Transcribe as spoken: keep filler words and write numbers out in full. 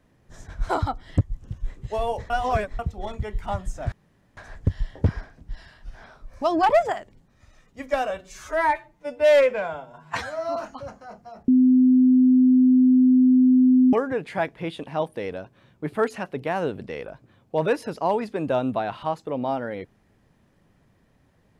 Well, Alloy, it's up to one good concept. Well, what is it? You've got to track the data. In order to track patient health data, we first have to gather the data. While this has always been done by a hospital monitoring,